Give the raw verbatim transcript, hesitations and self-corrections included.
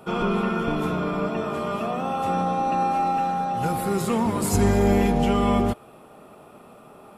लफ्जों से जो